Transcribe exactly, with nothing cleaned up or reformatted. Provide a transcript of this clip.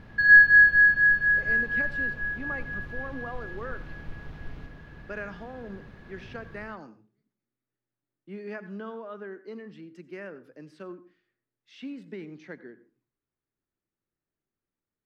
And the catch is, you might perform well at work, but at home, you're shut down. You have no other energy to give. And so she's being triggered.